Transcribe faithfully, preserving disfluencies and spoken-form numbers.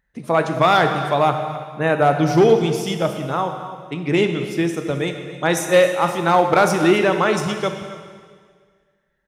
Tem que falar de V A R, tem que falar, né, da, do jogo em si, da final. Tem Grêmio, sexta também, mas é a final brasileira mais rica